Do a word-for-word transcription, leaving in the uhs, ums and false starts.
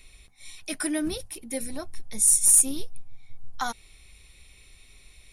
Economic development is C.